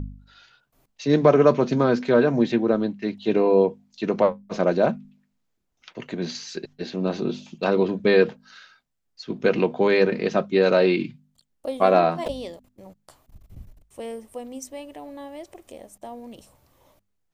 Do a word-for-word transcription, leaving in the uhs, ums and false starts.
Sin embargo, la próxima vez que vaya, muy seguramente quiero, quiero pasar allá, porque pues, es, una, es algo súper, súper loco ver esa piedra ahí Pues yo nunca para... he ido, nunca. Fue, fue mi suegra una vez porque ya estaba un hijo.